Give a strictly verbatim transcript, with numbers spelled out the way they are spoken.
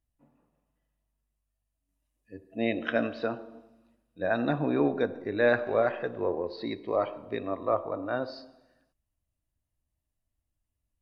اتنين خمسة لأنه يوجد إله واحد ووسيط واحد بين الله والناس